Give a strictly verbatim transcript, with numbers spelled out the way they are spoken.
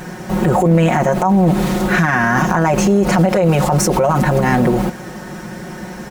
หรือคุณเมย์อาจจะต้องหาอะไรที่ทำให้ตัวเองมีความสุขระหว่างทำงานดู